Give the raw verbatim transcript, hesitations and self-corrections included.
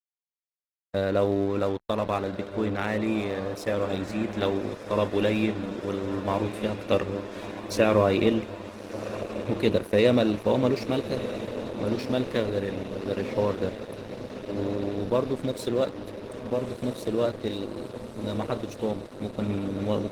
آه، لو لو الطلب على البيتكوين عالي آه، سعره هيزيد، لو الطلب قليل والمعروض فيه أكتر سعره هيقل وكده. فهي مل... فهو ملوش ملكة، ملوش ملكة غير ال... غير الحوار ده. وبرضه في نفس الوقت برضه في نفس الوقت ال... ما حدش ضامن، ممكن ممكن